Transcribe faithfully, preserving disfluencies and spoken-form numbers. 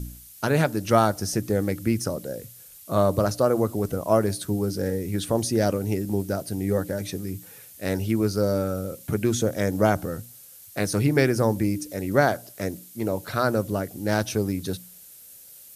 I didn't have the drive to sit there and make beats all day. Uh, but I started working with an artist who was a, he was from Seattle and he had moved out to New York actually. And he was a producer and rapper. And so he made his own beats and he rapped and, you know, kind of like naturally just